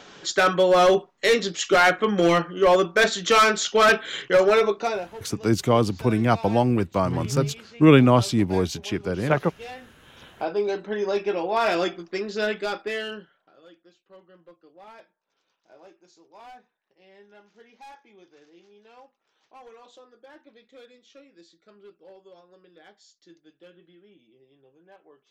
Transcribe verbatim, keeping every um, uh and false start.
down below and subscribe for more. You're all the best of Giant Squad. You're one of a kind of that these guys are putting up along with Beaumonts. That's really nice of you boys to chip that in. I think I pretty like it a lot. I like the things that I got there. I like this program book a lot. I like this a lot, and I'm pretty happy with it. And you know, oh, and also on the back of it too, I didn't show you this. It comes with all the unlimited access to the W W E, you know, the networks.